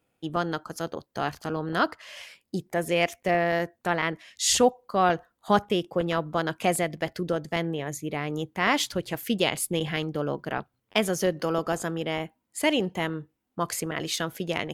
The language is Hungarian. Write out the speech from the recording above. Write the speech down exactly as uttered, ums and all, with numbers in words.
vannak az adott tartalomnak. Itt azért uh, talán sokkal hatékonyabban a kezedbe tudod venni az irányítást, hogyha figyelsz néhány dologra. Ez az öt dolog az, amire szerintem maximálisan figyelni